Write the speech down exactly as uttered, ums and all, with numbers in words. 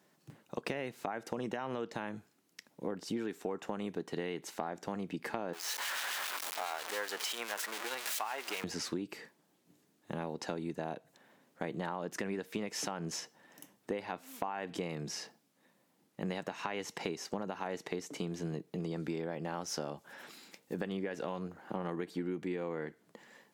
Okay, five twenty download time. Or it's usually four twenty, but today it's five twenty because uh, there's a team that's going to be winning five games this week. And I will tell you that right now. It's going to be the Phoenix Suns. They have five games. And they have the highest pace, one of the highest paced teams in the in the N B A right now. So if any of you guys own, I don't know, Ricky Rubio or